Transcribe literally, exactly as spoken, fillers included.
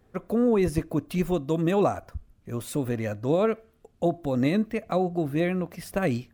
com o executivo do meu lado. Eu sou vereador oponente ao governo que está aí.